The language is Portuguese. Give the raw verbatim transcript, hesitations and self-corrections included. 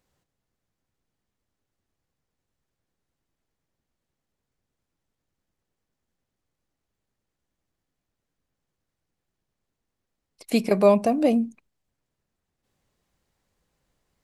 Fica bom também.